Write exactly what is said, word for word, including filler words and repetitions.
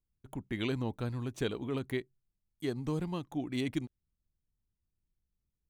കുട്ടികളെ നോക്കാനുള്ള ചെലവുകളൊക്കെ എന്തോരമാ കൂടിയേക്കുന്നെ.